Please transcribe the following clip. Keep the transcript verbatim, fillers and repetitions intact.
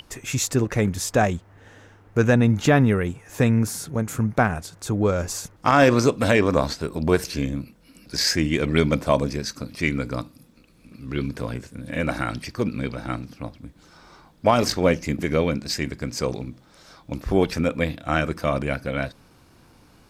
she still came to stay. But then in January, things went from bad to worse. I was up the Hayward Hospital with Jean to see a rheumatologist, because Jean had got rheumatoid in her hand. She couldn't move her hand properly. Whilst waiting to go in to see the consultant, unfortunately, I had a cardiac arrest.